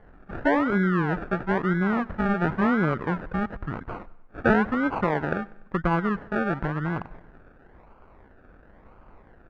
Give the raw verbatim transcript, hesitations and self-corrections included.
Full in use is what we now call the Harwood or Scotch pump. Placed on the shoulder, the dog inserted by the mouth.